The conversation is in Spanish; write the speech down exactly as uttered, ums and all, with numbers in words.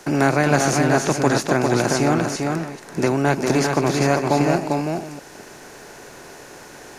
narra el asesinato por estrangulación de una actriz conocida como